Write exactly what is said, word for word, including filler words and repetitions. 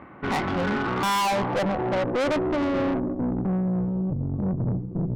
I didn't say beautiful.